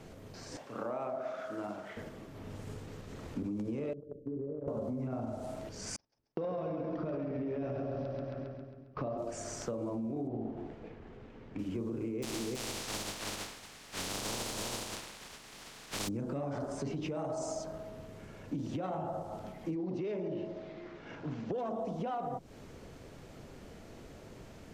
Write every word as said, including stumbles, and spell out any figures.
Страшно мне сегодня столько лет, как самому еврею. Мне кажется сейчас, я иудей, вот я